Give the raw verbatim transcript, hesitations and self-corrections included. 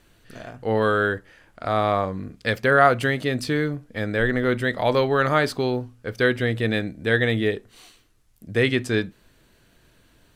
Yeah. Or um, if they're out drinking too, and they're gonna go drink, although we're in high school, if they're drinking and they're gonna get, they get to